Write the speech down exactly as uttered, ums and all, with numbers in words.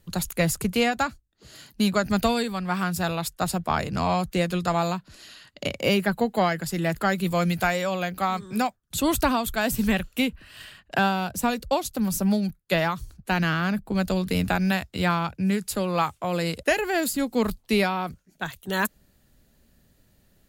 tästä keskitietä. Niin kuin, että mä toivon vähän sellaista tasapainoa tietyllä tavalla, eikä koko aika silleen, että kaikki voi mitä ei ollenkaan. No, susta hauska esimerkki. Äh, sä olit ostamassa munkkeja tänään, kun me tultiin tänne, ja nyt sulla oli terveysjogurttia. Pähkinää.